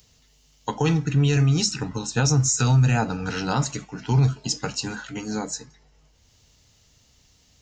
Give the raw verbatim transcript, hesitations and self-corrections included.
Покойный премьер-министр был связан с целым рядом гражданских, культурных и спортивных организаций.